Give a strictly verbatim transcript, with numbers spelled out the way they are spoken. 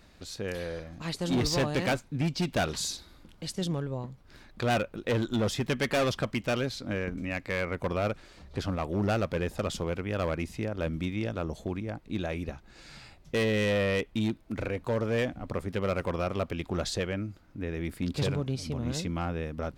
Eh, ah, este és molt bo, set eh? pecats digitals. Este és molt bo. Clar, el, los siete pecados capitales, eh, ni hay que recordar que son la gula, la pereza, la soberbia, la avaricia, la envidia, la lujuria y la ira. Eh, y recorde, aprofite para recordar la película Seven de David Fincher, bonísima, bonísima eh? de Brad